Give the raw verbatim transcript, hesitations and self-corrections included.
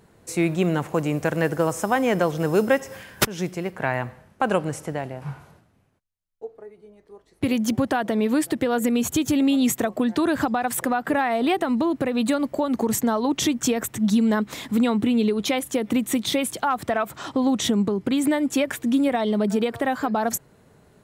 Гимна в ходе интернет-голосования должны выбрать жители края. Подробности далее. Перед депутатами выступила заместитель министра культуры Хабаровского края. Летом был проведен конкурс на лучший текст гимна. В нем приняли участие тридцать шесть авторов. Лучшим был признан текст генерального директора Хабаровского.